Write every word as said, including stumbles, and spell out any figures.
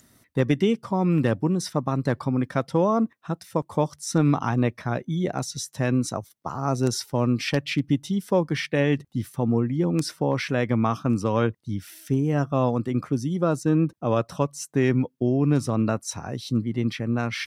Der B D C O M, der Bundesverband der Kommunikatoren, hat vor kurzem eine K I-Assistenz auf Basis von ChatGPT vorgestellt, die Formulierungsvorschläge machen soll, die fairer und inklusiver sind, aber trotzdem ohne Sonderzeichen wie den Gender